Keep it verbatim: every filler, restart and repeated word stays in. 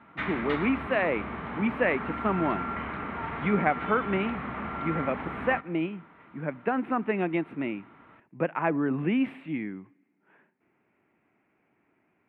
Where we say, we say to someone, you have hurt me, you have upset me, you have done something against me, but I release you